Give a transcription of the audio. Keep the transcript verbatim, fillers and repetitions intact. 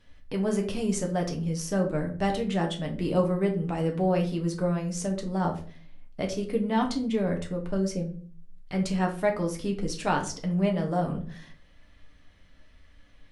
It was a case of letting his sober, better judgment be overridden by the boy he was growing so to love that he could not endure to oppose him, and to have Freckles keep his trust and win alone